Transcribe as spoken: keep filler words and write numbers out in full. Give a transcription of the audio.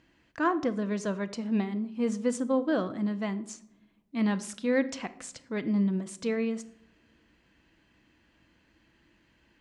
God delivers over to men his visible will in events, an obscure text written in a mysterious